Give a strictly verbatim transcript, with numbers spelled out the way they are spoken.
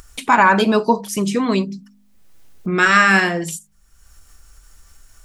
parada e meu corpo sentiu muito. Mas